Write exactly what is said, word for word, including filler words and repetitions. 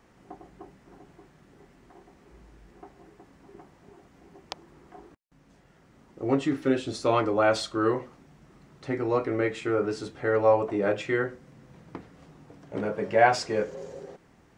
Once you've finished installing the last screw, take a look and make sure that this is parallel with the edge here and that the gasket